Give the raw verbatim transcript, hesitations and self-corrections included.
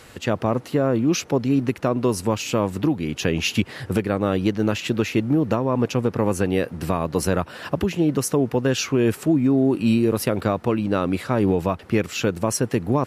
Trzecia partia już pod jej dyktando, zwłaszcza w drugiej części. Wygrana jedenaście do siedmiu dała meczowe prowadzenie dwa do zera, a później do stołu podeszły Fuju i Rosjanka Polina Michajłowa. Pierwsze dwa sety gładko